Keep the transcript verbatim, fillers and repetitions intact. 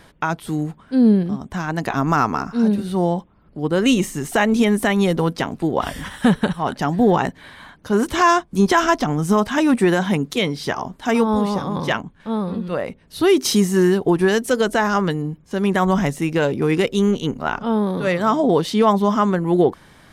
阿朱，嗯、呃，他那个阿嬷嘛，他就说、嗯、我的历史三天三夜都讲不完，好讲不完。可是他，你叫他讲的时候，他又觉得很见小，他又不想讲，嗯，嗯对，所以其实我觉得这个在他们生命当中还是一个有一个阴影啦，嗯，对。然后我希望说，他们如果